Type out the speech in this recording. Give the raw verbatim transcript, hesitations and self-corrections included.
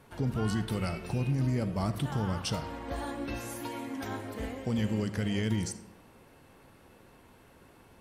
kompozitora Kornelija Batu Kovača. O njegovoj karijeri